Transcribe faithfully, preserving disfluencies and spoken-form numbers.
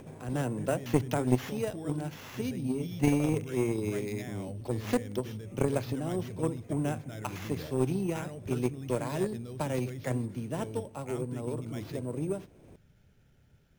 Ananda, se establecía una serie de eh, conceptos relacionados con una asesoría electoral para el candidato a gobernador Luciano Rivas.